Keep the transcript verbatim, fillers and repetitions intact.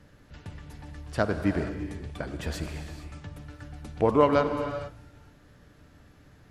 Chávez vive, la lucha sigue. Por no hablar